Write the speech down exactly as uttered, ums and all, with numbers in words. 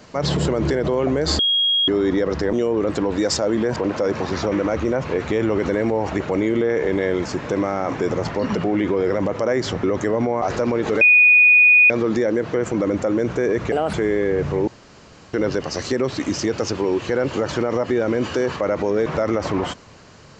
Marzo se mantiene todo el mes. Yo diría prácticamente durante los días hábiles con esta disposición de máquinas, eh, que es lo que tenemos disponible en el sistema de transporte público de Gran Valparaíso. Lo que vamos a estar monitoreando el día miércoles fundamentalmente es que no se produzcan de pasajeros y si estas se produjeran, reaccionar rápidamente para poder dar la solución